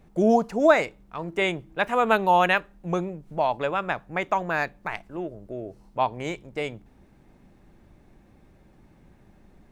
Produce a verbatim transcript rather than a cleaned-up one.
กูช่วยเอาจริงแล้วถ้ามันมางอนะมึงบอกเลยว่าแบบไม่ต้องมาแตะลูกของกูบอกงี้จริง